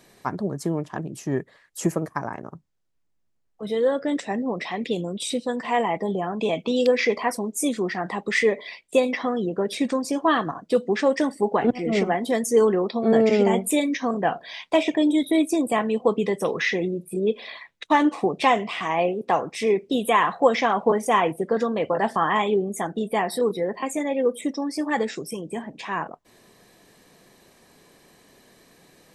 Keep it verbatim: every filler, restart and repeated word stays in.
传统的金融产品去区分开来呢？我觉得跟传统产品能区分开来的两点，第一个是它从技术上，它不是坚称一个去中心化嘛，就不受政府管制，嗯、是完全自由流通的，这是它坚称的。嗯、但是根据最近加密货币的走势以及川普站台导致币价或上或下，以及各种美国的法案又影响币价，所以我觉得它现在这个去中心化的属性已经很差了。